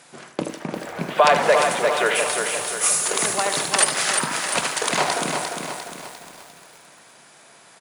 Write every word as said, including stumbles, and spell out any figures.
Five seconds to insertion. This is why